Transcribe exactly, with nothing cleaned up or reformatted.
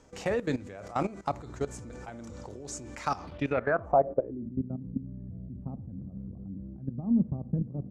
Kelvin-Wert an, abgekürzt mit einem großen K. Dieser Wert zeigt bei L E D-Lampen die Farbtemperatur an. Eine warme Farbtemperatur